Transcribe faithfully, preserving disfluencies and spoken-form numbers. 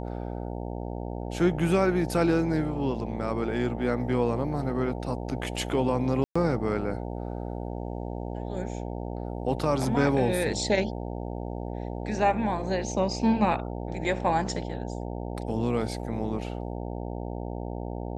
Şöyle güzel bir İtalyan evi bulalım ya, böyle Airbnb olan ama hani böyle tatlı küçük olanlar oluyor ya böyle. Olur. O tarz bir Ama ev olsun. e, şey güzel bir manzarası olsun da video falan çekeriz. Olur aşkım, olur.